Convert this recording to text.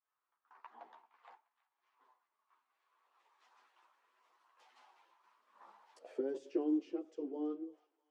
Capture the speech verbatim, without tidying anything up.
First John chapter one,